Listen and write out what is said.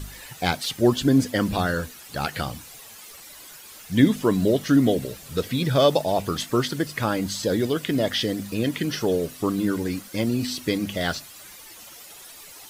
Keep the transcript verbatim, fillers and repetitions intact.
at sportsmans empire dot com. New from Moultrie Mobile, the Feed Hub offers first-of-its-kind cellular connection and control for nearly any spin cast.